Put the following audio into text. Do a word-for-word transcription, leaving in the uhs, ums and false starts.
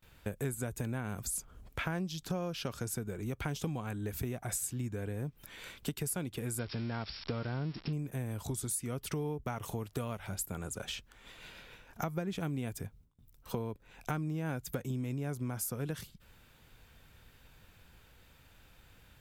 عزت نفس پنج تا شاخصه داره یا پنج تا مؤلفه اصلی داره که کسانی که عزت نفس دارند این خصوصیات رو برخوردار هستن ازش. اولیش امنیته. خب امنیت و ایمنی از مسائل خ...